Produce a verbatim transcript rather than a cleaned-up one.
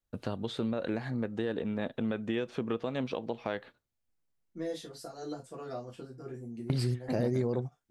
انت هتبص الم... الناحيه الماديه، لان الماديات في بريطانيا مش افضل حاجه. ماشي، بس على الاقل هتفرج على ماتشات الدوري الانجليزي هناك عادي واروح